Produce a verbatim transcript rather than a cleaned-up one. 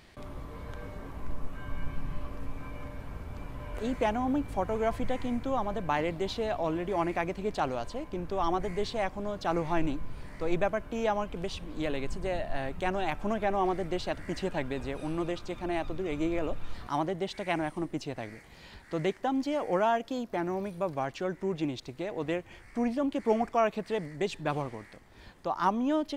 এই প্যানোরামিক ফটোগ্রাফিটা কিন্তু আমাদের বাইরের দেশে অলরেডি অনেক আগে থেকে চালু আছে, কিন্তু আমাদের দেশে এখনও চালু হয়নি। তো এই ব্যাপারটি আমার বেশ ইয়ে লেগেছে যে কেন এখনও কেন আমাদের দেশ এত পিছিয়ে থাকবে, যে অন্য দেশ যেখানে এত দূর এগিয়ে গেল আমাদের দেশটা কেন এখনও পিছিয়ে থাকবে। তো দেখতাম যে ওরা আর কি এই প্যানোরামিক বা ভার্চুয়াল ট্যুর জিনিসটিকে ওদের ট্যুরিজমকে প্রমোট করার ক্ষেত্রে বেশ ব্যবহার করতো। তো আমিও